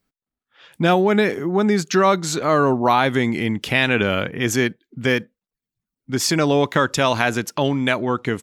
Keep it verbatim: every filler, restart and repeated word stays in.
Now, when it, when these drugs are arriving in Canada, is it that the Sinaloa cartel has its own network of